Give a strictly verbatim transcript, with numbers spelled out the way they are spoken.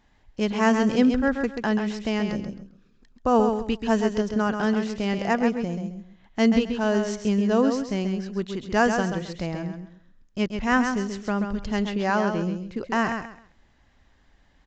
It has an imperfect understanding, both because it does not understand everything, and because in those things which it does understand, it passes from potentiality to act.